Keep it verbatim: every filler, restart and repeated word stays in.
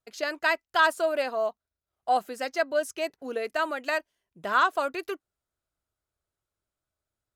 अध्यक्षान काय कासोव रे हो! ऑफिसाचे बसकेंत उलयता म्हटल्यार धा फावटीं तूं